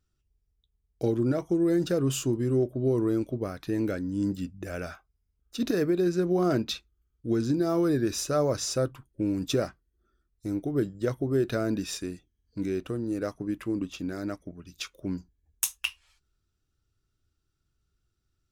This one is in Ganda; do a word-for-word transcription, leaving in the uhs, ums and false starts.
Olunaku lw'enkya lusuubirwa okuba olw'enkuba ate nga nnyingi ddala. Kiteeberezebwa nti we zinaawerera essaawa ssatu ku nkya, enkuba ejja kuba etandise ng'etonnyera ku bitundu kinaana ku buli kikumi.